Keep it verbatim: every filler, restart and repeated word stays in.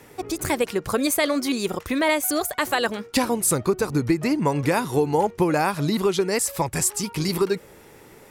Chapitre avec le premier salon du livre Plume à la source à Faleron. quarante-cinq auteurs de B D, manga, romans, polars, livres jeunesse, fantastiques, livres de...